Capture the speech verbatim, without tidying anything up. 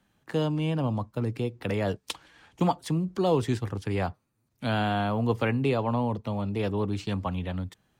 பழக்கமே நம்ம மக்களுக்கே கிடையாது. சும்மா சிம்பிளாக ஒரு விஷயம் சொல்கிறேன் சரியா. உங்கள் ஃப்ரெண்டு எவனோ ஒருத்தன் வந்து ஏதோ ஒரு விஷயம் பண்ணிட்டான்னு வச்சு,